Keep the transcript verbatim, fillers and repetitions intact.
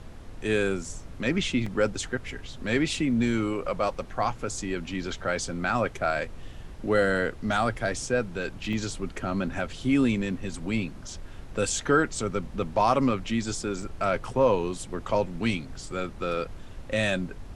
is maybe she read the scriptures. Maybe she knew about the prophecy of Jesus Christ in Malachi, where Malachi said that Jesus would come and have healing in his wings. The skirts or the, the bottom of Jesus's uh, clothes were called wings. The, the, and